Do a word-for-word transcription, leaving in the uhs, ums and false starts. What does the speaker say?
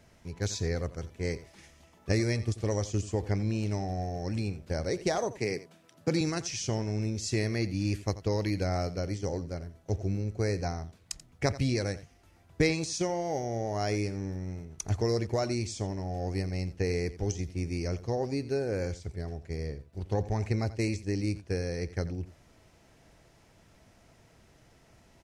mica sera, perché la Juventus trova sul suo cammino l'Inter. È chiaro che prima ci sono un insieme di fattori da, da risolvere o comunque da capire. Penso ai, a coloro i quali sono ovviamente positivi al Covid. Eh, sappiamo che purtroppo anche Matthijs de Ligt è caduto